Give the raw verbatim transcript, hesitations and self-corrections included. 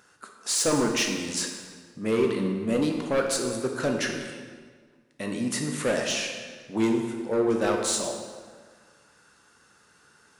Summer cheese, made in many parts of the country and eaten fresh, with or without salt.